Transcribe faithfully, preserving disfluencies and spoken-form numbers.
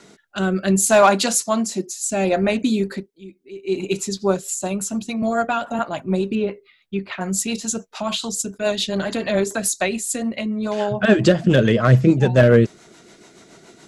Um, and so I just wanted to say, and maybe you could, you, it, it is worth saying something more about that. Like maybe it, you can see it as a partial subversion. I don't know. Is there space in, in your... Oh, definitely. I think that there is